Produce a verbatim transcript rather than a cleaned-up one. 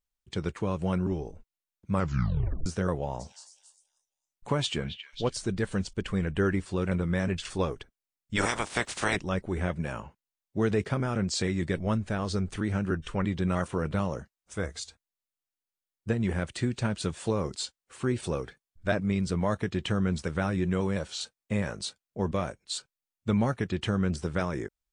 To the twelve one rule. My is there a wall? Question: what's the difference between a dirty float and a managed float? You have a fixed rate like we have now, where they come out and say you get one thousand three hundred twenty dinar for a dollar, fixed. Then you have two types of floats: free float, that means a market determines the value, no ifs, ands, or buts. The market determines the value.